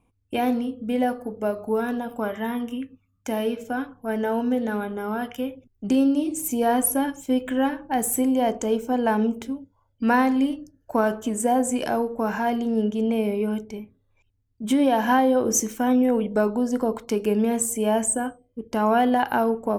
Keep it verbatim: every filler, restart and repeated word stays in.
yaani bila kubaguana kwa rangi, taifa, wanaume na wanawake, dini, siasa, fikra, asili ya taifa la mtu, mali, kwa kizazi au kwa hali nyingine yoyote. Juu ya hayo usifanywe ubaguzi kwa kutegemea siasa, utawala au kwa